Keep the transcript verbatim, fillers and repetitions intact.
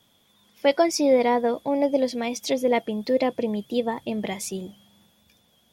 Fue considerado uno de los maestros de la pintura primitiva en Brasil.